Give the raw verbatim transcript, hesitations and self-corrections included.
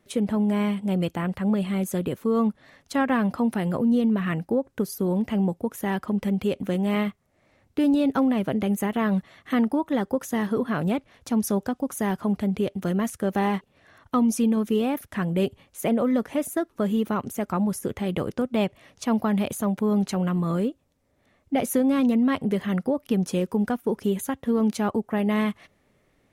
Truyền thông Nga ngày mười tám tháng mười hai giờ địa phương cho rằng không phải ngẫu nhiên mà Hàn Quốc tụt xuống thành một quốc gia không thân thiện với Nga. Tuy nhiên, ông này vẫn đánh giá rằng Hàn Quốc là quốc gia hữu hảo nhất trong số các quốc gia không thân thiện với Moscow. Ông Zinoviev khẳng định sẽ nỗ lực hết sức với hy vọng sẽ có một sự thay đổi tốt đẹp trong quan hệ song phương trong năm mới. Đại sứ Nga nhấn mạnh việc Hàn Quốc kiềm chế cung cấp vũ khí sát thương cho Ukraine